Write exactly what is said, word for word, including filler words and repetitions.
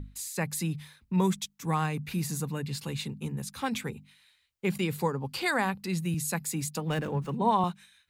sexy, most dry pieces of legislation in this country. If the Affordable Care Act is the sexy stiletto of the law,